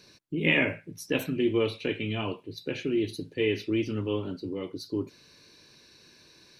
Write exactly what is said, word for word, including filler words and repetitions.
Yeah, it's definitely worth checking out, especially if the pay is reasonable and the work is good.